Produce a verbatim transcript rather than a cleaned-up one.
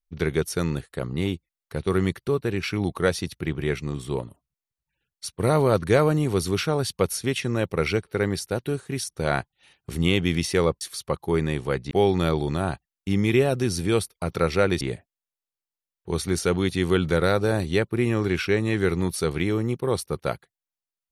драгоценных камней, которыми кто-то решил украсить прибрежную зону. Справа от гавани возвышалась подсвеченная прожекторами статуя Христа, в небе висела в спокойной воде полная луна, и мириады звезд отражались. После событий в Эльдорадо я принял решение вернуться в Рио не просто так.